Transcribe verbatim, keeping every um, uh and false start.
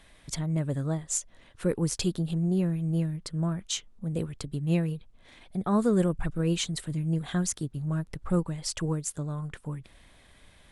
time nevertheless, for it was taking him nearer and nearer to March, when they were to be married, and all the little preparations for their new housekeeping marked the progress towards the longed-for